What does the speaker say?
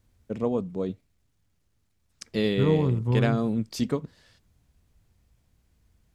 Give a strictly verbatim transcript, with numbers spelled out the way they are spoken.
Robot Boy, Robot eh, que Boy. era un chico